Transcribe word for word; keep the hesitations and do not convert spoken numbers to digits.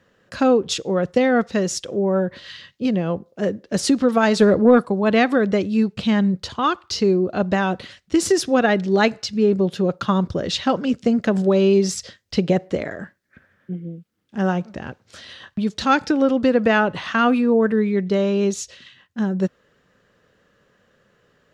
coach or a therapist or, you know, a, a supervisor at work or whatever that you can talk to about, this is what I'd like to be able to accomplish. Help me think of ways to get there. Mm-hmm. I like that. You've talked a little bit about how you order your days. Uh, the